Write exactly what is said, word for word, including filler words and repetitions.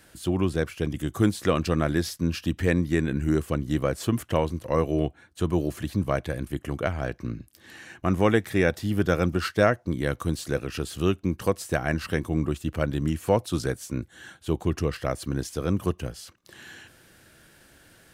Solo-selbstständige Künstler und Journalisten Stipendien in Höhe von jeweils fünftausend Euro zur beruflichen Weiterentwicklung erhalten. Man wolle Kreative darin bestärken, ihr künstlerisches Wirken trotz der Einschränkungen durch die Pandemie fortzusetzen, so Kulturstaatsministerin Grütters.